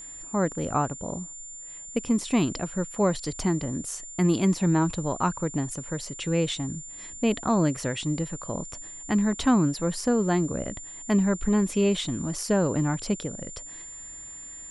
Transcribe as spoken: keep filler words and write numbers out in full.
hardly audible. The constraint of her forced attendance and the insurmountable awkwardness of her situation made all exertion difficult, and her tones were so languid, and her pronunciation was so inarticulate,